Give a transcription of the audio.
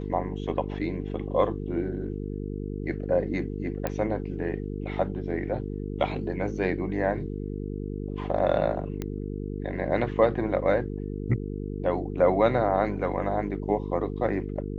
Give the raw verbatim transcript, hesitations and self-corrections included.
مع المستضعفين في الأرض، يبقى يبقى سند لحد زي ده، لحد ناس زي دول يعني. ف يعني أنا في وقت من الأوقات لو لو أنا عن لو أنا عندي قوة خارقة، يبقى